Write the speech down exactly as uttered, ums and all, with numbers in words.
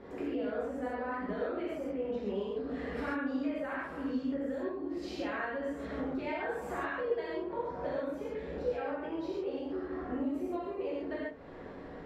Crianças aguardando esse atendimento, famílias aflitas, angustiadas, porque elas sabem da importância que é o atendimento no desenvolvimento da